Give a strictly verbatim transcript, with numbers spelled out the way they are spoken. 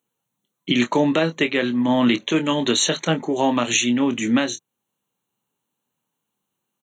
Il combat également les tenants de certains courants marginaux du mazdaïsme.